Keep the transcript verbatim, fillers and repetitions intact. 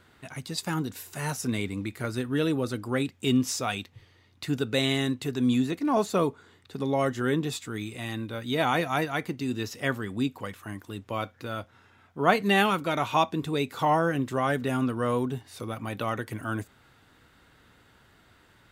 I just found it fascinating because it really was a great insight to the band, to the music, and also to the larger industry. And uh, yeah, I, I, I could do this every week, quite frankly. But uh, right now I've got to hop into a car and drive down the road so that my daughter can earn a